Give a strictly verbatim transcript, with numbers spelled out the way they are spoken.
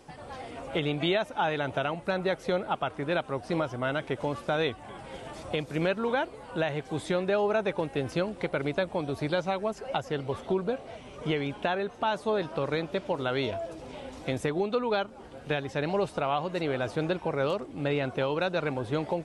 El INVIAS adelantará un plan de acción a partir de la próxima semana que consta de, en primer lugar, la ejecución de obras de contención que permitan conducir las aguas hacia el Bosculver y evitar el paso del torrente por la vía. En segundo lugar, realizaremos los trabajos de nivelación del corredor mediante obras de remoción con